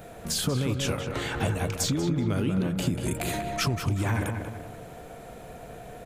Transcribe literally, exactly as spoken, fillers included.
For Nature, eine Aktion, die Marina Kiewig schon vor Jahren